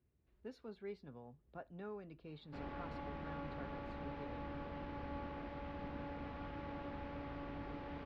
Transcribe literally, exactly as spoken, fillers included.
This was reasonable, but no indications of possible ground targets were given.